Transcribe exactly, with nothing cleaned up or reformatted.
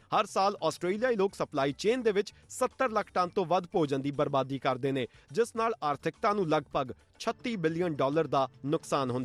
ਹਰ ਸਾਲ ਆਸਟ੍ਰੇਲੀਆਈ ਲੋਕ supply chain ਦੇ ਵਿੱਚ ਸੱਤਰ ਲੱਖ ਟਨ ਤੋਂ ਵੱਧ ਭੋਜਨ ਦੀ ਬਰਬਾਦੀ ਕਰਦੇ ਨੇ, ਜਿਸ ਨਾਲ ਆਰਥਿਕਤਾ ਨੂੰ ਲਗਭਗ ਛੱਤੀ ਬਿਲੀਅਨ ਡਾਲਰ ਦਾ ਨੁਕਸਾਨ ਹੁੰਦਾ।